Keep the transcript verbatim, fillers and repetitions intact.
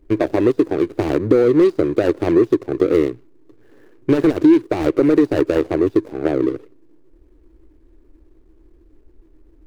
ต่อความรู้สึกของอีกฝ่ายโดยไม่สนใจความรู้สึกของตัวเองในขณะที่อีกฝ่ายก็ไม่ได้ใส่ใจความรู้สึกของเราเลย